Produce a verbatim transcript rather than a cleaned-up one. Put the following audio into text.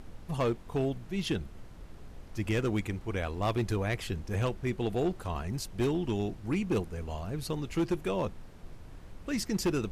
of hope called Vision. Together we can put our love into action to help people of all kinds build or rebuild their lives on the truth of God. Please consider the